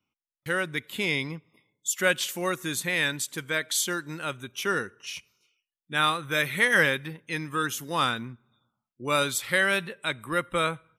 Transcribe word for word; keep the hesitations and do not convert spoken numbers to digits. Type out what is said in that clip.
Herod the king stretched forth his hands to vex certain of the church. Now, the Herod in verse one was Herod Agrippa